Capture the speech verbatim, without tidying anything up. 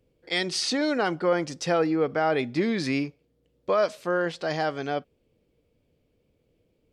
And soon I'm going to tell you about a doozy, but first I have an up.